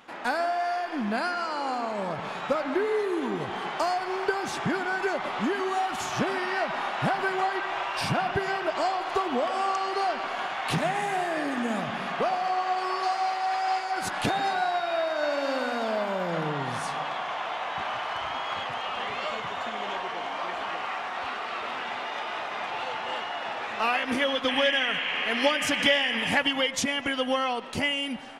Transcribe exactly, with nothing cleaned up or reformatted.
And now, the new undisputed U F C heavyweight champion of the world, Cain Velasquez. I am here with the winner, and once again, heavyweight champion of the world, Cain